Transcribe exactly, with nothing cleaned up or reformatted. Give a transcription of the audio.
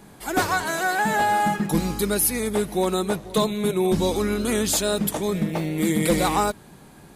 كنت بسيبك وانا مطمن وبقول مش هتخني جدعان